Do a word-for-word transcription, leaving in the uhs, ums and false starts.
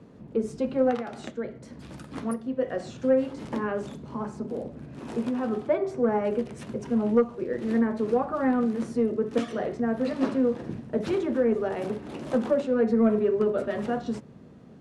is stick your leg out straight. You want to keep it as straight as possible. If you have a bent leg, it's, it's going to look weird. You're going to have to walk around in the suit with bent legs. Now, if you're going to do a digitigrade leg, of course your legs are going to be a little bit bent. That's just